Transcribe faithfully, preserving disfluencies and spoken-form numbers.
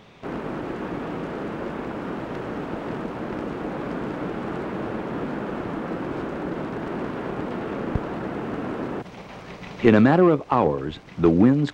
In a matter of hours, the winds